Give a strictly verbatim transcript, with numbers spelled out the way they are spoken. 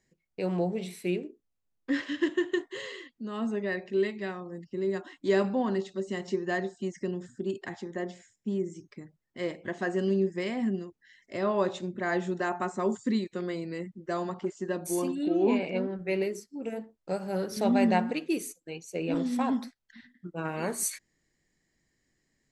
Eu morro de frio. Nossa, cara, que legal, velho, que legal. E é bom, né? Tipo assim, atividade física no frio, atividade física. É, pra fazer no inverno é ótimo pra ajudar a passar o frio também, né? Dar uma aquecida boa no Sim, é, é corpo. uma belezura. Aham, só vai dar Uhum. preguiça, né? Isso aí é um fato. Mas